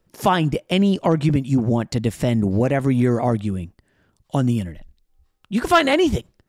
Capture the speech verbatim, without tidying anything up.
find any argument you want to defend whatever you're arguing on the internet. You can find anything.